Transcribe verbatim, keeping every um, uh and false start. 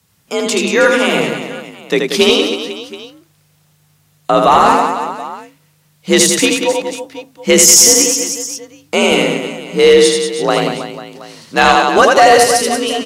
into your hand the king of Ai, his people, his city, and his land. Now, what that is to me